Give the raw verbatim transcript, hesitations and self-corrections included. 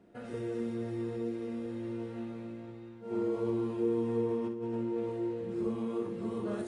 भूर्भुवः